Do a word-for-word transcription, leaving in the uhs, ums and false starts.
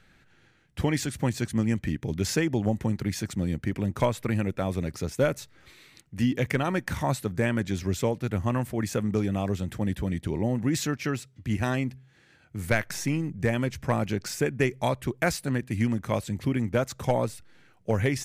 twenty-six point six million people, disabled one point three six million people, and cost three hundred thousand excess deaths. The economic cost of damages resulted in one hundred forty-seven billion dollars in twenty twenty-two alone. Researchers behind vaccine damage projects said they ought to estimate the human costs, including deaths caused or haste